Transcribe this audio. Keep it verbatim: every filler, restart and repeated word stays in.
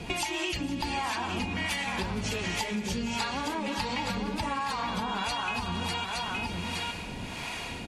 情调，用千真情爱不到。